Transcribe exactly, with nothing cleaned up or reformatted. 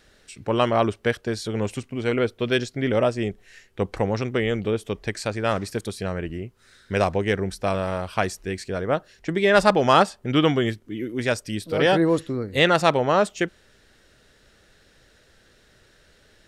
πολλά μεγάλους παίχτες, γνωστούς που τους έβλεπες τότε και στην τηλεόραση. Το promotion που έγινε τότε στο Texas ήταν απίστευτο στην Αμερική, με τα poker rooms, τα high stakes κτλ. Και πήγε ένας από εμάς, εν τούτο που είναι η ουσιαστική ιστορία, ένας από εμάς και